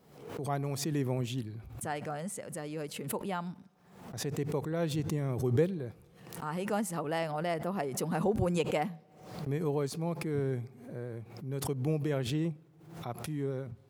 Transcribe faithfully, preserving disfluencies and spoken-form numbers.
pour annoncer l'évangile. 就係嗰陣時候就要去傳福音。À cette époque-là, j'étais un rebelle. 啊，喺嗰陣時候咧，我咧都係仲係好叛逆嘅。Mais heureusement que euh, notre bon berger a pu euh,